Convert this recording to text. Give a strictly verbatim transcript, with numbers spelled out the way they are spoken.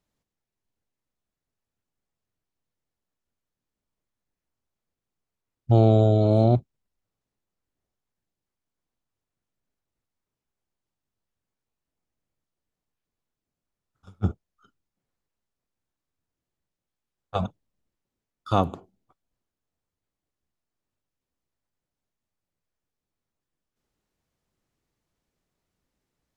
อ๋อครับครับ